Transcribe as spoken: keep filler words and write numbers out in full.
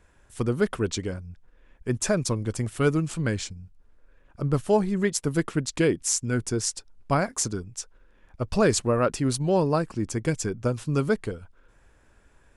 for the vicarage again, intent on getting further information, and before he reached the vicarage gates noticed, by accident, a place whereat he was more likely to get it than from the vicar.